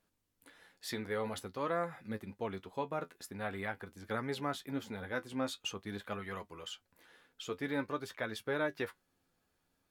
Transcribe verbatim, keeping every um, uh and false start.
Συνδεόμαστε τώρα με την πόλη του Χόμπαρτ. Στην άλλη άκρη της γραμμής μας είναι ο συνεργάτης μας Σωτήρης Καλογερόπουλος. Σωτήρη, εν πρώτης, καλησπέρα και